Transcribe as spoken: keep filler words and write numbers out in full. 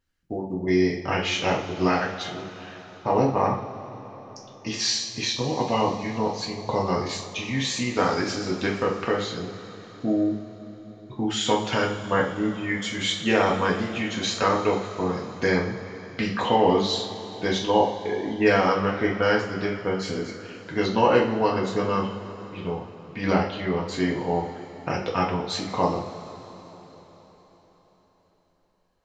or the way I sh I would like to. However, it's it's not about you not seeing color. It's, do you see that this is a different person who who sometimes might need you to, s- yeah, might need you to stand up for them because there's not, uh, yeah, and recognize the differences because not everyone is gonna, you know, be like you and say, oh, I, I don't see color.